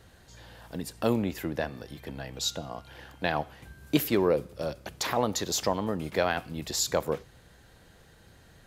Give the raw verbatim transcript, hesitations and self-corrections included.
And it's only through them that you can name a star. Now, if you're a, a, a talented astronomer and you go out and you discover